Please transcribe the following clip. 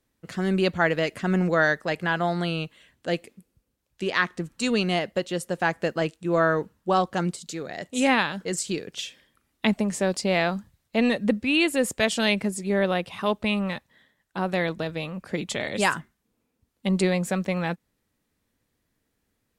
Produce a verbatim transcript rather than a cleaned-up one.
come and be a part of it, come and work. Like not only like the act of doing it, but just the fact that like you're welcome to do it. Yeah. Is huge. I think so too. And the bees especially because you're like helping other living creatures. Yeah. And doing something that